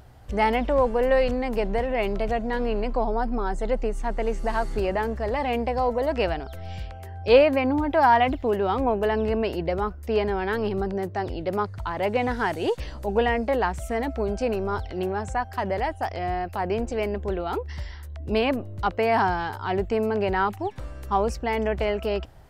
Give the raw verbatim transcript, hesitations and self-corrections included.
දැනට ඔයගොල්ලෝ ඉන්න ගෙදර රෙන්ට් එකට නම් ඉන්නේ කොහොමත් මාසෙට තිස් හතලිස් දහයක් වියදම් කරලා රෙන්ට් එක ඔයගොල්ලෝ ගෙවනවා. ඒ වෙනුවට ඔයාලට පුළුවන් ඔයගලන්ගේම ඉඩමක් තියෙනවා නම් එහෙමත් නැත්නම් ඉඩමක් අරගෙන හරි ඔයගලන්ට ලස්සන පුංචි නිවසක් හදලා පදිංචි වෙන්න පුළුවන්. මේ අපේ අලුතින්ම ගෙනාපු house plan dot l k